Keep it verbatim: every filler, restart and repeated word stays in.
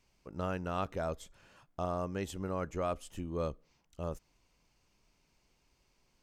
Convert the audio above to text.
nine knockouts. Uh, Mason Menard drops to uh, uh,